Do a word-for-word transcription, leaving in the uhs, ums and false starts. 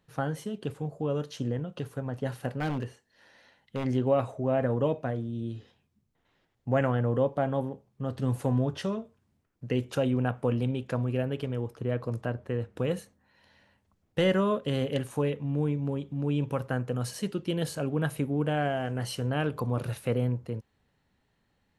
infancia, que fue un jugador chileno, que fue Matías Fernández. Él llegó a jugar a Europa y, bueno, en Europa no, no triunfó mucho. De hecho, hay una polémica muy grande que me gustaría contarte después. Pero eh, él fue muy, muy, muy importante. No sé si tú tienes alguna figura nacional como referente.